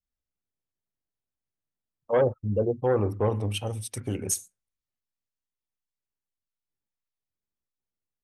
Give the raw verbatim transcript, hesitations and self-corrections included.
اه كان بالي خالص برضه، مش عارف افتكر الاسم.